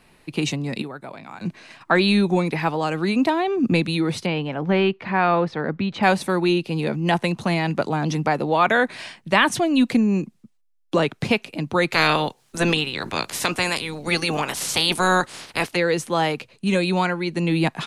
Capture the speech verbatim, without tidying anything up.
vacation you, you are going on. Are you going to have a lot of reading time? Maybe you were staying in a lake house or a beach house for a week and you have nothing planned but lounging by the water. That's when you can like pick and break out the meatier book, something that you really want to savor. If there is like, you know, you want to read the new